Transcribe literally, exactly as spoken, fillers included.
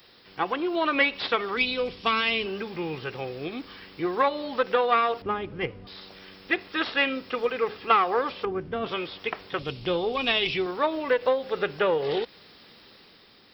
Now, when you want to make some real fine noodles at home, you roll the dough out like this. Dip this into a little flour so it doesn't stick to the dough, and as you roll it over the dough,